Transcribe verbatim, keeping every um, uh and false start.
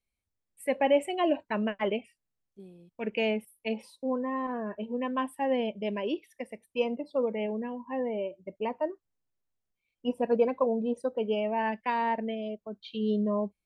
Se parecen a los tamales Sí. porque es, es una, es una masa de, de maíz que se extiende sobre una hoja de, de plátano y se rellena con un guiso que lleva carne, cochino,